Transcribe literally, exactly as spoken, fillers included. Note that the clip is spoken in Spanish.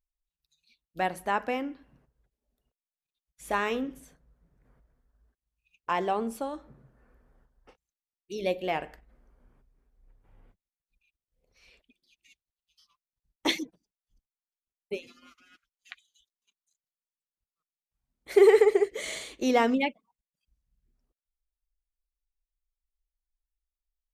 Verstappen, Sainz, Alonso y Leclerc. Sí. Y la mía,